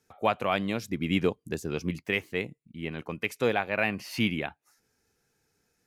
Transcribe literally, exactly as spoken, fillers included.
cuatro años dividido desde dos mil trece y en el contexto de la guerra en Siria.